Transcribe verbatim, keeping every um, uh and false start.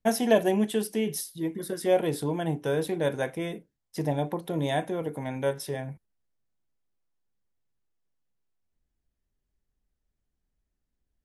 Ah, sí, la verdad hay muchos tips. Yo incluso hacía resúmenes y todo eso, y la verdad que si tengo oportunidad te lo recomiendo al cien.